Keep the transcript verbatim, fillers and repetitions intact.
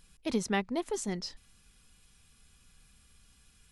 It is magnificent.